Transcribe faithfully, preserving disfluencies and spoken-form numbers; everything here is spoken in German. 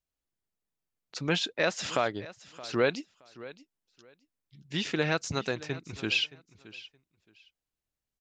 Zum Beispiel, erste Frage. Bist du ready? Wie viele Herzen hat ein Tintenfisch?